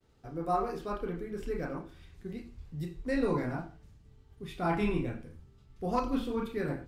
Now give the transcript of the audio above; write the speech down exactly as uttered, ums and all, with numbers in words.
मैं बार बार इस बात को रिपीट इसलिए कर रहा हूँ क्योंकि जितने लोग हैं ना वो स्टार्ट ही नहीं करते, बहुत कुछ सोच के रखते